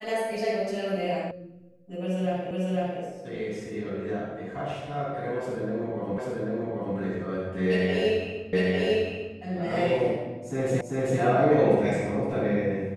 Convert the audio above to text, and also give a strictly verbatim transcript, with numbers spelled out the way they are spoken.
ella con Jenna Ortega, de personaje, personajes. Sí, sí, olvídate. Hashtag queremos el elenco, com- el elenco completo. Este, Y, y, eh, y, a mí, sí, sí, sí, sí, a mí me gusta eso, me gusta que